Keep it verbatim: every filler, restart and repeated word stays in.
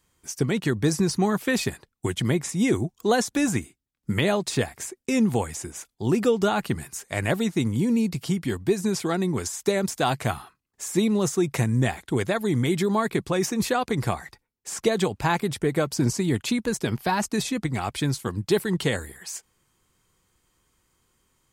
is to make your business more efficient, which makes you less busy. Mail checks, invoices, legal documents, and everything you need to keep your business running with Stamps dot com. Seamlessly connect with every major marketplace and shopping cart. Schedule package pickups and see your cheapest and fastest shipping options from different carriers.